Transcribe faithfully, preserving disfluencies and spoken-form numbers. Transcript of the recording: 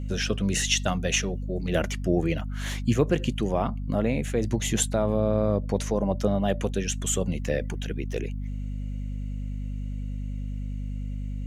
защото мисля, че там беше около милиард и половина. И въпреки това, нали, Facebook си остава платформата на най-платежоспособните потребители.